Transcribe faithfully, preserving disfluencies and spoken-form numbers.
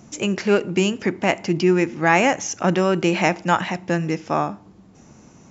include being prepared to deal with riots, although they have not happened before.